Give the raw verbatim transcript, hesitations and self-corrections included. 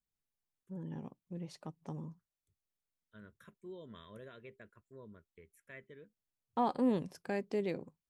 なんやろ、嬉しかったな。あの、カップウォーマー、俺があげたカップウォーマーって使えてる？あ、うん、使えてるよ。